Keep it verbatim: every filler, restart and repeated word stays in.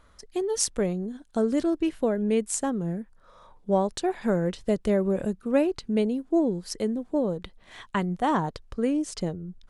In the spring, a little before midsummer, Walter heard that there were a great many wolves in the wood, and that pleased him.